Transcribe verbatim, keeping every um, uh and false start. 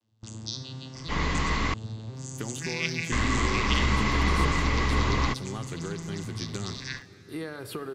Film scoring, T V, lots and lots of great things that you've done. Yeah, sort of.